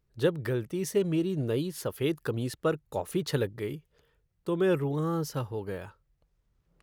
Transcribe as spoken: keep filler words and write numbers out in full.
जब गलती से मेरी नई सफ़ेद कमीज पर कॉफ़ी छलक गई तो मैं रुआँसा हो गया।